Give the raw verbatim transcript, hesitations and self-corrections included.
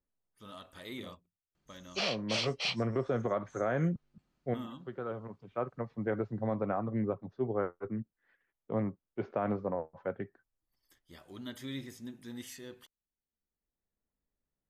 So eine Art Paella, beinahe. Ja, man wirft, man wirft einfach alles rein und Ja. drückt halt einfach auf den Startknopf und währenddessen kann man seine anderen Sachen zubereiten und bis dahin ist es dann auch fertig. Ja, und natürlich, es nimmt nicht äh,